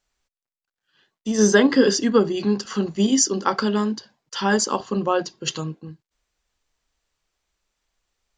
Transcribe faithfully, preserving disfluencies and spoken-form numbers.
Diese Senke ist überwiegend von Wies- und Ackerland, teils auch von Wald bestanden.